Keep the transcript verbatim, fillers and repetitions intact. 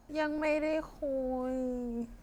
ยังไม่ได้คุย